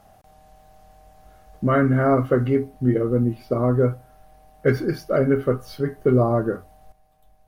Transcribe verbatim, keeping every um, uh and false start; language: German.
Mein Herr vergebt mir, wenn ich sage, es ist eine verzwickte Lage.